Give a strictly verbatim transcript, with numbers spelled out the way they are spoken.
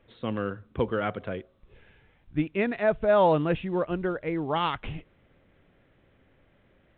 summer poker appetite. The N F L, unless you were under a rock,